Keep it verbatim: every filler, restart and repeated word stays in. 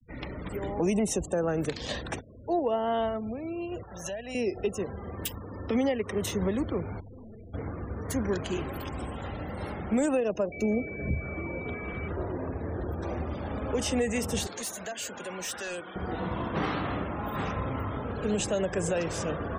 Увидимся в Таиланде. Уа, мы взяли эти... Поменяли, короче, валюту. Тубурки. Мы в аэропорту. Очень надеюсь, что пустят Дашу, потому что... Потому что она коза и все.